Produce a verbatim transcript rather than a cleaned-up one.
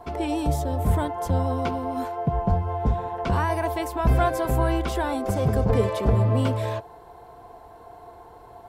piece of frontal. I gotta fix my frontal before you try and take a picture with me.